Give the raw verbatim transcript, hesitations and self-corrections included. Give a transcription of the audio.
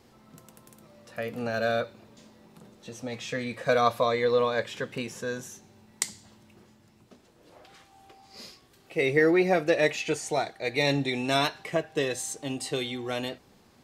Tighten that up. Just make sure you cut off all your little extra pieces. Okay, here we have the extra slack. Again, do not cut this until you run it